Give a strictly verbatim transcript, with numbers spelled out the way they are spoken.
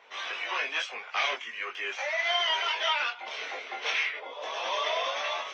If you win this one, I'll give you a kiss.